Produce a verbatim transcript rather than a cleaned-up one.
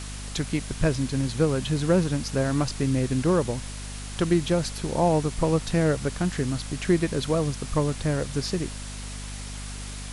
To keep the peasant in his village, his residence there must be made endurable. To be just to all, the proletaire of the country must be treated as well as the proletaire of the city.